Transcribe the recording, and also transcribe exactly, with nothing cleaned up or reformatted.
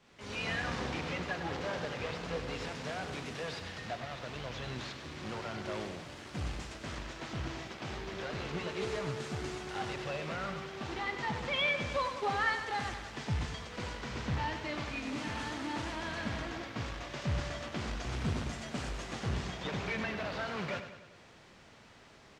I fent debutat en aquest dissabte vint-i-tres de març de mil nou-cents noranta-u. Ràdio Vila Guillem, a l'F M quaranta-sis punt quatre, el teu final. I un ritme interessant que...